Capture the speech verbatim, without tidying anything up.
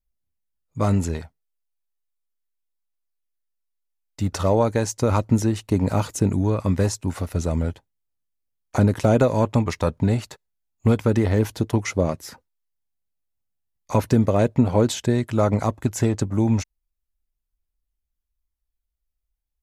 Wannsee. Die Trauergäste hatten sich gegen achtzehn Uhr am Westufer versammelt. Eine Kleiderordnung bestand nicht, nur etwa die Hälfte trug schwarz. Auf dem breiten Holzsteg lagen abgezählte Blumen